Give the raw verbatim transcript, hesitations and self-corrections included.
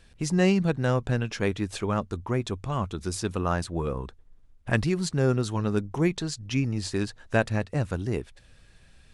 His name had now penetrated throughout the greater part of the civilized world, and he was known as one of the greatest geniuses that had ever lived.